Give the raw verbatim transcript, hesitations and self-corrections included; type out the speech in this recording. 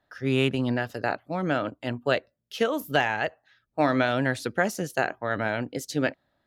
creating enough of that hormone. And what kills that hormone or suppresses that hormone is too much